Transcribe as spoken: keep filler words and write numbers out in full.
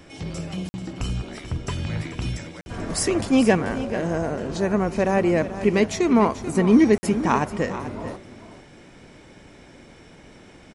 U svim knjigama uh, Jeroma Ferrarija primećujemo zanimljive citate.